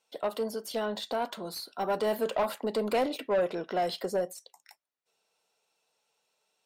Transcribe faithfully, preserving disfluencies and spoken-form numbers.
auf den sozialen Status, aber der wird oft mit dem Geldbeutel gleichgesetzt.